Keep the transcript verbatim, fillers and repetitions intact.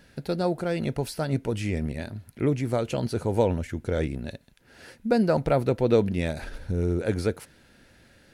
to na Ukrainie powstanie podziemie ludzi walczących o wolność Ukrainy. Będą prawdopodobnie egzekwować